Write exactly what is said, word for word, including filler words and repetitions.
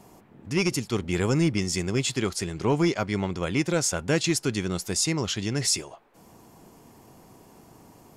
Двигатель турбированный, бензиновый, четырехцилиндровый, объемом два литра с отдачей сто девяносто семь лошадиных сил.